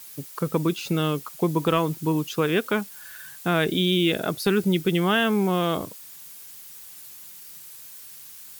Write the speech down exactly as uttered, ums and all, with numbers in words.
как обычно, какой бэкграунд был у человека, а, и абсолютно не понимаем, а